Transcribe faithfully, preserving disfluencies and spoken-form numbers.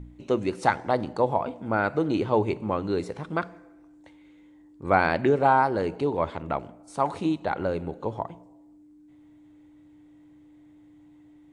tôi viết sẵn ra những câu hỏi mà tôi nghĩ hầu hết mọi người sẽ thắc mắc và đưa ra lời kêu gọi hành động sau khi trả lời một câu hỏi.